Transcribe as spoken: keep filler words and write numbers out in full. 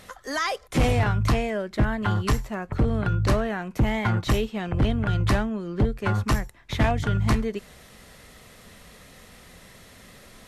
like 태영, Tail, Johnny, Yuta, Kun, Doyoung, Tan, Jaehyun, Winwin, Jungwoo, Lucas, Mark, Xiaojun, Hendrik.